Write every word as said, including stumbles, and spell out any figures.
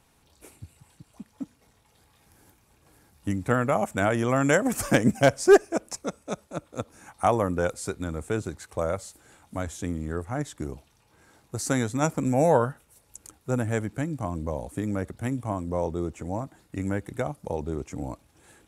You can turn it off now. You learned everything. That's it. I learned that sitting in a physics class my senior year of high school. This thing is nothing more than a heavy ping pong ball. If you can make a ping pong ball do what you want, you can make a golf ball do what you want.